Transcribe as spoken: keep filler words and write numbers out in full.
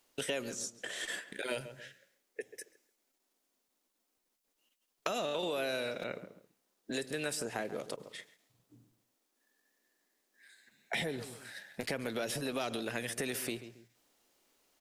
الخامس. اه اه هو الاثنين نفس الحاجة يعتبر. حلو. نكمل بقى اللي بعده اللي هنختلف فيه.